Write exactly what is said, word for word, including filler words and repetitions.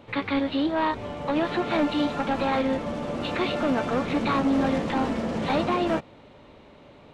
かかる G は、およそ さんジー ほどである。しかしこのコースターに乗ると、最大ろく